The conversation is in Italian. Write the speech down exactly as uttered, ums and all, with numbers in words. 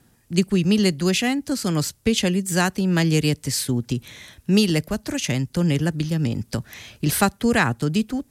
di cui milleduecento sono specializzati in maglierie e tessuti, millequattrocento nell'abbigliamento. Il fatturato di tutti